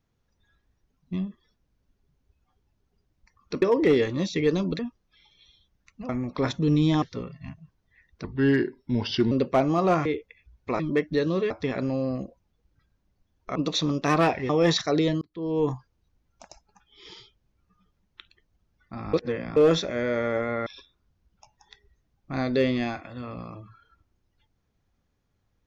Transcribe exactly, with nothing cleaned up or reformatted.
Ya. Tapi oke okay, ya, nya segala bener kelas dunia tuh. Ya. Tapi musim depan malah playing back Januari ya, anu untuk sementara ya. Awe sekalian tuh. Nah, ya. Terus eh mana adanya aduh.